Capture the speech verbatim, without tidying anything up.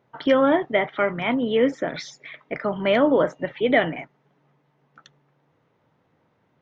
popular that for many users, Echomail was the FidoNet.